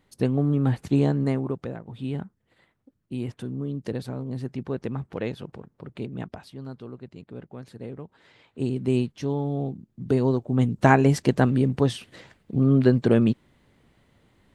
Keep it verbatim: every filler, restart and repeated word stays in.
Tengo mi maestría en neuropedagogía y estoy muy interesado en ese tipo de temas por eso, por, porque me apasiona todo lo que tiene que ver con el cerebro. Eh, de hecho, veo documentales que también, pues, mm, dentro de mi